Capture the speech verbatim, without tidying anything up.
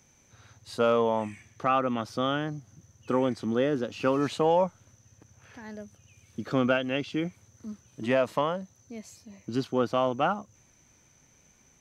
So I'm proud of my son throwing some leads. That shoulder sore? Kind of. You coming back next year? Mm. Did you have fun? Yes, sir. Is this what it's all about?